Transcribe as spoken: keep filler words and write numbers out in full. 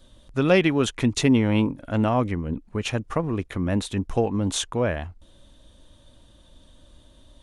The lady was continuing an argument which had probably commenced in Portman Square.